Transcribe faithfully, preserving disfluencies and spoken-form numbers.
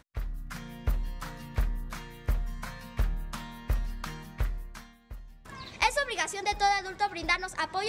Es obligación de todo adulto brindarnos apoyo